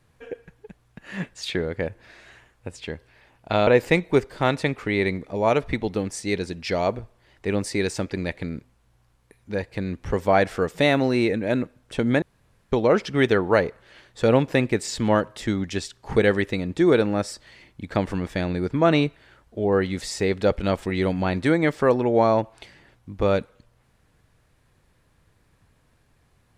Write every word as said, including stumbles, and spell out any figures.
It's true. Okay, that's true. Uh, but I think with content creating, a lot of people don't see it as a job. They don't see it as something that can that can provide for a family, and, and to many, to a large degree, they're right. So I don't think it's smart to just quit everything and do it unless you come from a family with money or you've saved up enough where you don't mind doing it for a little while. But